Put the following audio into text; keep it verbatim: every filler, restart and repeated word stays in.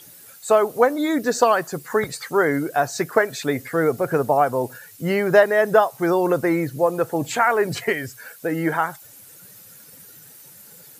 So when you decide to preach through, uh, sequentially through a book of the Bible, you then end up with all of these wonderful challenges that you have.